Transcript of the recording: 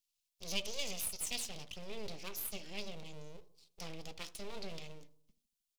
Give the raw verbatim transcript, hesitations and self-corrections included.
L'église est située sur la commune de Vancey-Reuil-Magny, dans le département de l'Aisne.